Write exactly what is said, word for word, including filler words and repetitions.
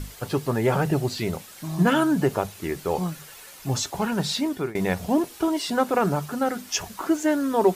ちょっとね、やめてほしいの。なんでかっていうと、はい、もうこれね、シンプルにね、本当にシナトラなくなる直前のろ